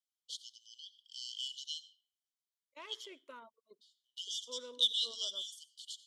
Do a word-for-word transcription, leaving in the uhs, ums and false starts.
Gerçekten mi? Oralı olarak.